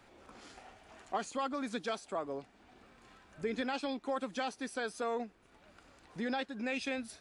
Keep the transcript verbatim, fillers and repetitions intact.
Our struggle is a just struggle. The International Court of Justice says so. The United Nations